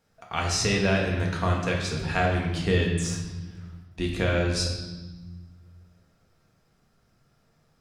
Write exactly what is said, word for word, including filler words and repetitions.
I say that in the context of having kids because